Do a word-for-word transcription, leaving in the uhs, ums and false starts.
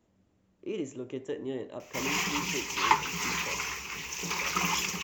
It is located near an upcoming three-stage race in Q four.